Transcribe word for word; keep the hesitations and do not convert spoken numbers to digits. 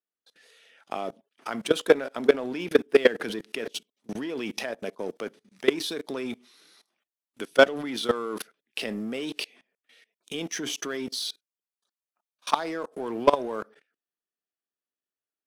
Uh, I'm just gonna I'm gonna leave it there because it gets really technical. But basically, the Federal Reserve can make interest rates higher or lower